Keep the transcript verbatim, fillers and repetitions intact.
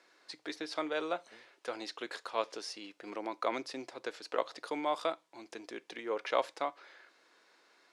Business wollen. Mhm. Da hatte ich das Glück gehabt, dass ich beim Roman Gamenzin ein Praktikum machen durfte und dann dort drei Jahre geschafft habe.